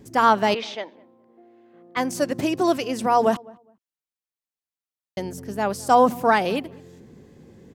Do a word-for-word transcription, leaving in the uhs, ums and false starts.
starvation. And so the people of Israel were because they were so afraid